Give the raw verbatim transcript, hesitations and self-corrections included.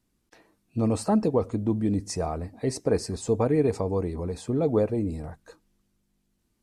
Nonostante qualche dubbio iniziale, ha espresso il suo parere favorevole sulla guerra in Iraq.